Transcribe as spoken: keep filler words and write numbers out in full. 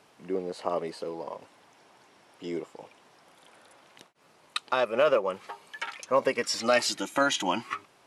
doing this hobby so long. Beautiful. I have another one. I don't think it's as nice as the first one.